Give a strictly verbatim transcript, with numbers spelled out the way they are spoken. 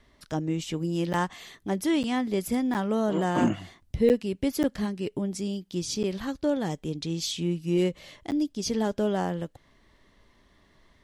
가뮤슈기라 ngazuya lechen lo la pyogi pechu khangi unjin gishi lakdo la denji shuyu ani gishi lakdo la